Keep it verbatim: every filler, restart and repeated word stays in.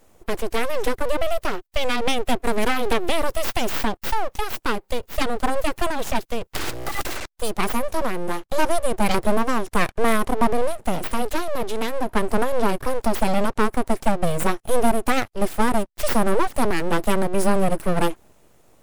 Capitano in gioco di abilità, finalmente proverai davvero te stesso. Su, che aspetti? Siamo pronti a conoscerti. Tipa, sento Amanda, la vedi per la prima volta, ma probabilmente stai già immaginando quanto mangia e quanto si allena poco perché è obesa. In verità, lì fuori ci sono molte Amanda che hanno bisogno di cure.